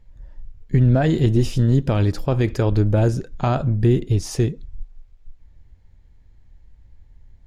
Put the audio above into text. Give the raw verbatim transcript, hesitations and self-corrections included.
Une maille est définie par les trois vecteurs de base A, B et C.